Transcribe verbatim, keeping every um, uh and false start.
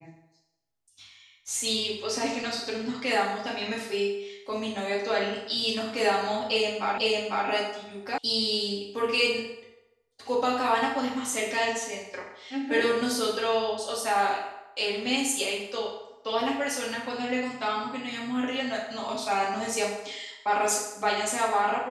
Sí, pues sabes que nosotros nos quedamos, también me fui con mi novio actual y nos quedamos en, en Barra de Tijuca y porque en Copacabana pues es más cerca del centro, Ujú. pero nosotros, o sea, él me decía y to- todas las personas cuando le contábamos que nos íbamos a Río, no, no, o sea, nos decían, Barra, váyanse a Barra